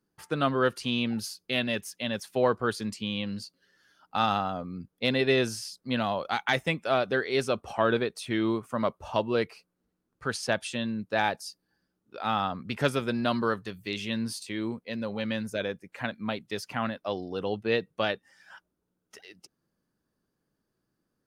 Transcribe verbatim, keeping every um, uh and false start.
the number of teams in its in its four person teams. Um, and it is, you know, I, I think uh, there is a part of it too from a public perception that um, because of the number of divisions too in the women's, that it kind of might discount it a little bit, but t-